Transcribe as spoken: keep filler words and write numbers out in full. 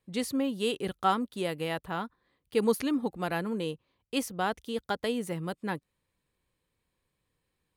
جس میں یہ اِرقام کیا گیا تھا کہ مسلم حکمرانوں نے اس بات کی قطعی زحمت نہ